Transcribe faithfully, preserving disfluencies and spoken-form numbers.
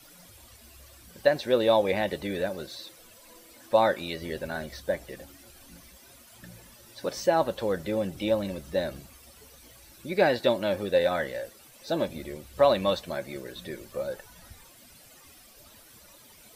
But that's really all we had to do. That was far easier than I expected. So what's Salvatore doing dealing with them? You guys don't know who they are yet. Some of you do. Probably most of my viewers do, but